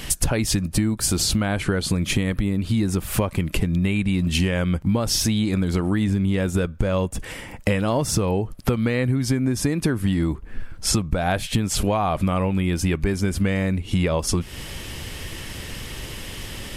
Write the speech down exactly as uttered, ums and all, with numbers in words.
Tyson Dukes, a Smash Wrestling champion. He is a fucking Canadian gem. Must see, and there's a reason he has that belt. And also, the man who's in this interview, Sebastian Suave. Not only is he a businessman, he also...